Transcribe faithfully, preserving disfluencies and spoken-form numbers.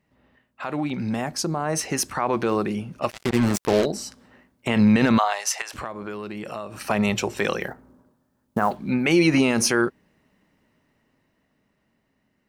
How do we maximize his probability of hitting his goals and minimize his probability of financial failure? Now, maybe the answer